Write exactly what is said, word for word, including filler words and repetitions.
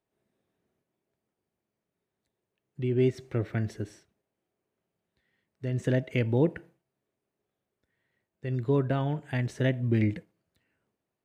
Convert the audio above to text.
Device preferences. Then select About. Then go down and select Build.